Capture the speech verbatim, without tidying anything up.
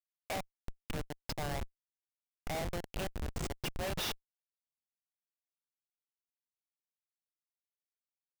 time, I was in a situation